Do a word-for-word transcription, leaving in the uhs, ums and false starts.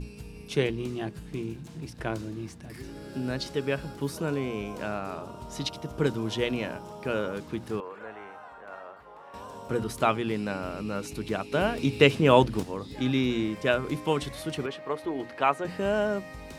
чели някакви изказвания и статии. Значи те бяха пуснали а, всичките предложения, къ, които нали, а, предоставили на, на студията и техния отговор. Или тя и в повечето случаи беше просто отказаха,